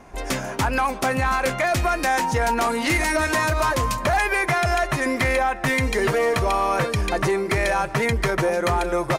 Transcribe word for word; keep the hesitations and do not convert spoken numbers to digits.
Anong panyar ke panache nong yiga nerba baby girl chinge ating ke begor chinge ating ke berwandu